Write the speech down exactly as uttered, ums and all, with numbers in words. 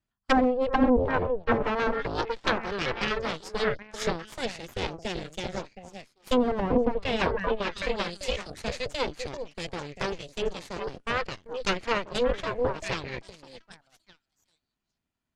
二零一八年，安达拉一个萨德马丹在西亚首次实现电力接入。新规模将这样通过支援基础设施建设，推动当地经济社会发展，打造零成本项目。